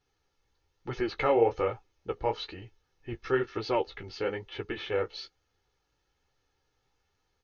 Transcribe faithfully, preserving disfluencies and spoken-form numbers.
With his co-author, Knapovsky, he proved results concerning Chebyshev's.